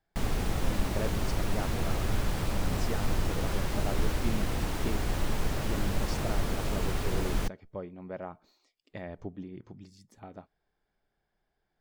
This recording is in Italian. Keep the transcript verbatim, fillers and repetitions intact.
telefono scambiato da un anziano che doveva aver guardato il film, che viene incastrato la sua colpevolezza, che poi non verrà eh, pubblic- pubblicizzata.